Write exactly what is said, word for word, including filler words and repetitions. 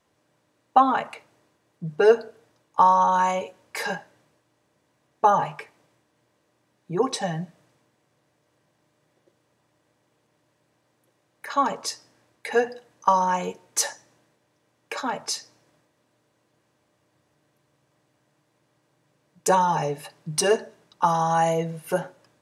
bike, B-I-K, bike. Your turn. Kite, K-I-T, kite. Dive, D-I-V,